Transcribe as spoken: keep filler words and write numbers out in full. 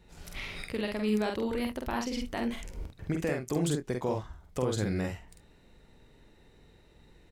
Kyllä kävi hyvä tuuri, että pääsisit tänne. Miten tunsitteko toisenne?